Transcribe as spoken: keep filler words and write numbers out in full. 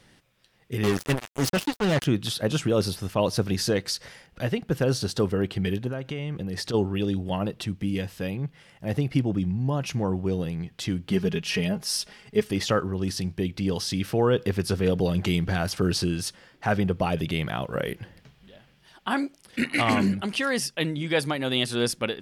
It is, and especially actually, just I just realized this with Fallout seventy-six. I think Bethesda is still very committed to that game, and they still really want it to be a thing. And I think people will be much more willing to give it a chance if they start releasing big D L C for it, if it's available on Game Pass versus having to buy the game outright. Yeah, I'm um, I'm curious, and you guys might know the answer to this, but it,